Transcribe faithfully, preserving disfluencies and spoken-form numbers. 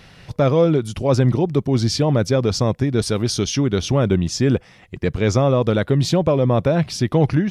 porte-parole du troisième groupe d'opposition en matière de santé, de services sociaux et de soins à domicile, était présent lors de la commission parlementaire qui s'est conclue